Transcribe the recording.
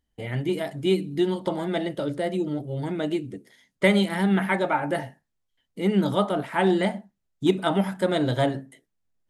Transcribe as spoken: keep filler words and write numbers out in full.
يعني دي دي دي نقطة مهمة اللي انت قلتها دي، وم- ومهمة جدا. تاني اهم حاجة بعدها، ان غطا الحلة يبقى محكم الغلق.